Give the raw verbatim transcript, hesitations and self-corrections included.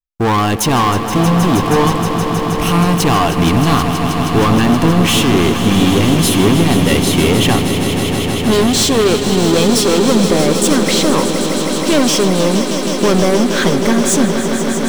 我叫丁立波，他叫林娜，我们都是语言学院的学生。您是语言学院的教授，认识您，我们很高兴。